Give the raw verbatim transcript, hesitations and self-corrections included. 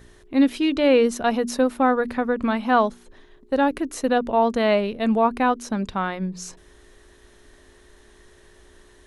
In a few days I had so far recovered my health that I could sit up all day and walk out sometimes.